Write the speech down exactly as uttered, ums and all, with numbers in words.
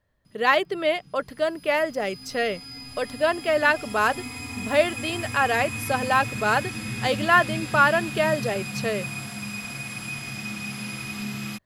रातिमे ओठगन कयल जाइत छै, ओठगन कयलाक बाद भरि दिन आ राति सहलाक बाद अगिला दिन पारण कयल जाइत छै।